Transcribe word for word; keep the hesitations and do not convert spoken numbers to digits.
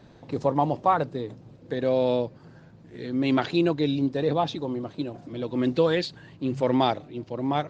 que formamos parte, pero eh, me imagino que el interés básico, me imagino, me lo comentó, es informar, informar